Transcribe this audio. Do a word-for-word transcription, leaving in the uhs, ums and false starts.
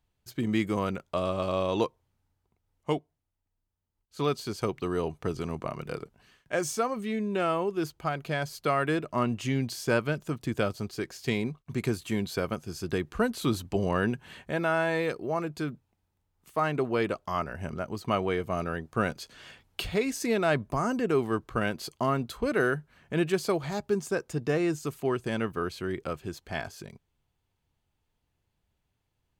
It's be me going, uh, look, hope. So let's just hope the real President Obama does it. As some of you know, this podcast started on June seventh of two thousand sixteen because June seventh is the day Prince was born, and I wanted to find a way to honor him. That was my way of honoring Prince. Casey and I bonded over Prince on Twitter, and it just so happens that today is the fourth anniversary of his passing.